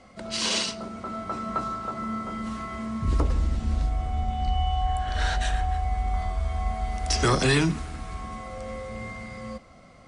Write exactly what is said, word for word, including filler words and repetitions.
You know, I didn't